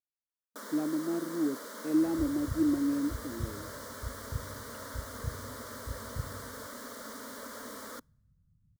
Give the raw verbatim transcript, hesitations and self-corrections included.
Lamo mar ruoth e lamo ma ji mang'eny ong'eyo.